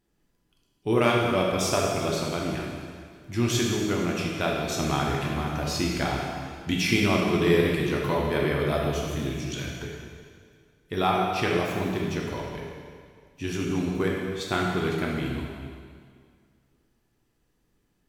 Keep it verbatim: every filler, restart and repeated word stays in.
Ora va a passare per la Samaria. Giunse dunque a una città della Samaria chiamata Sicar, vicino al podere che Giacobbe aveva dato a suo figlio Giuseppe. E là c'era la fonte di Giacobbe. Gesù dunque, stanco del cammino,